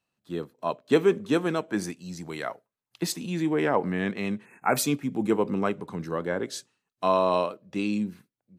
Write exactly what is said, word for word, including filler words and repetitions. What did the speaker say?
give up. Give it, giving up is the easy way out. It's the easy way out, man. And I've seen people give up in life, become drug addicts. Uh, they've